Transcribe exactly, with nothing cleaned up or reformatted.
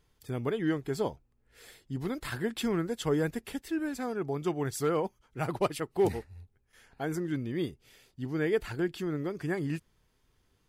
지난번에 유형께서 이분은 닭을 키우는데 저희한테 캐틀벨 사연을 먼저 보냈어요. 라고 하셨고 안승준 님이 이분에게 닭을 키우는 건 그냥 일